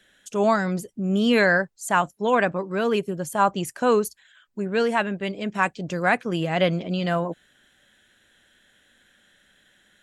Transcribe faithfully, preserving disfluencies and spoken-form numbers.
storms near South Florida, but really through the southeast coast, we really haven't been impacted directly yet. And, and you know,